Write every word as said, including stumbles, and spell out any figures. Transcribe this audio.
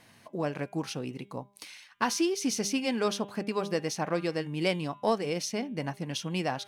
o el recurso hídrico. Así, si se siguen los Objetivos de Desarrollo del Milenio O D S de Naciones Unidas